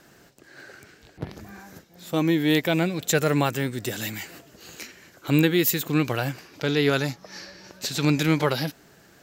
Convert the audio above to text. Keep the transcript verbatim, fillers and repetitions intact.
स्वामी विवेकानंद उच्चतर माध्यमिक विद्यालय में। हमने भी इसी स्कूल में पढ़ा है, पहले ये वाले शिशु मंदिर में पढ़ा है,